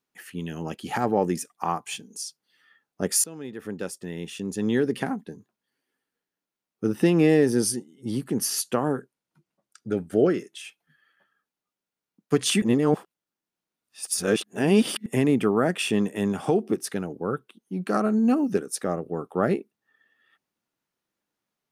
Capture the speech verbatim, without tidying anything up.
if you know, like you have all these options, like so many different destinations, and you're the captain. But the thing is, is you can start the voyage, but you, you know, such any direction and hope it's going to work. You got to know that it's got to work, right?